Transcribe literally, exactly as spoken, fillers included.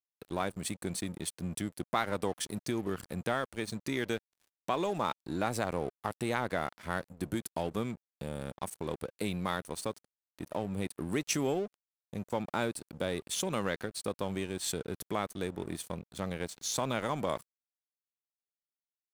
live muziek kunt zien, is de, natuurlijk de Paradox in Tilburg. En daar presenteerde Paloma Lazaro Arteaga haar debuutalbum. Uh, afgelopen één maart was dat. Dit album heet Ritual en kwam uit bij Sona Records, dat dan weer eens uh, het platenlabel is van zangeres Sanna Rambach.